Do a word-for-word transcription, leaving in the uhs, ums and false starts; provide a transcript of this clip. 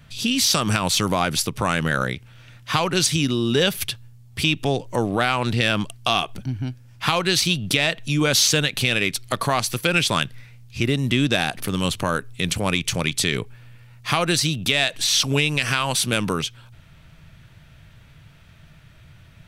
he somehow survives the primary. How does he lift people around him up? Mm-hmm. How does he get U S Senate candidates across the finish line? He didn't do that for the most part in twenty twenty-two. How does he get swing House members?